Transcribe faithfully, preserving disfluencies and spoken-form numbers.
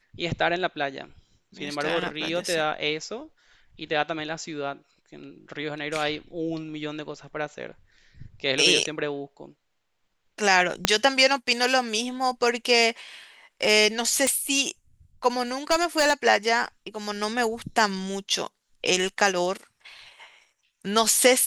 y estar en la playa. Sin Está embargo, en la Río playa, te sí. da eso y te da también la ciudad. Que en Río de Janeiro hay un millón de cosas para hacer, que es lo que yo Y siempre busco. claro, yo también opino lo mismo porque eh, no sé si, como nunca me fui a la playa y como no me gusta mucho el calor, no sé